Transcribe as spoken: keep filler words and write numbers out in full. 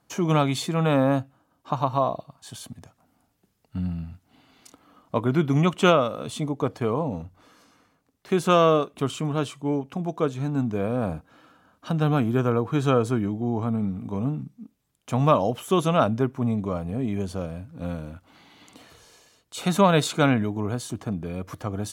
출근하기 싫으네. 하하하 하셨습니다. 음. 아, 그래도 능력자신 것 같아요. 퇴사 결심을 하시고 통보까지 했는데 한 달만 일해달라고 회사에서 요구하는 거는 정말 없어서는 안 될 뿐인 거 아니에요, 이 회사에. 예. 최소한의 시간을 요구를 했을 텐데, 부탁을 했을